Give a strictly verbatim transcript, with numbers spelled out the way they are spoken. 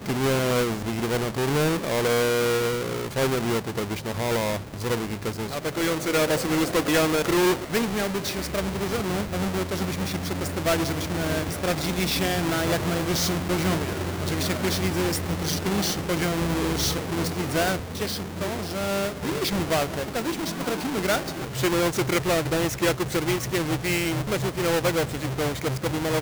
nie wygrywa na turniej, ale fajnie było tutaj być na hala, zrobił kilka zespołów. Atakujący Real sobie ustawiony Król. Wynik miał być sprawą drużyny, ważne było to, żebyśmy się przetestowali, żebyśmy sprawdzili się na jak najwyższym poziomie. Oczywiście w pierwszej lidze jest troszeczkę niższy poziom niż w Plus Lidze. Cieszy to, że mieliśmy walkę. Pokazaliśmy, że potrafimy grać. Przyjmujący trefla gdański Jakub Czerwiński, M V P meczu finałowego przeciwko Ślepskowi Malowi.